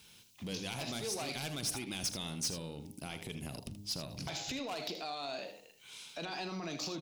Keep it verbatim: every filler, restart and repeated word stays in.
But I had I my sleep, like, I had my sleep mask on, so I couldn't help. So I feel like, uh, and, I, and I'm going to include